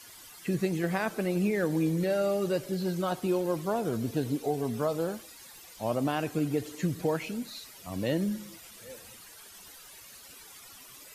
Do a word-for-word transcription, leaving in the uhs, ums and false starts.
Two things are happening here. We know that this is not the older brother, because the older brother automatically gets two portions. Amen.